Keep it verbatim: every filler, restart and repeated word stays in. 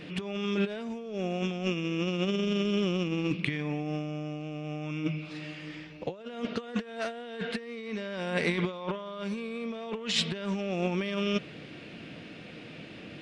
أنتم له منكرون ولقد آتينا إبراهيم رشده من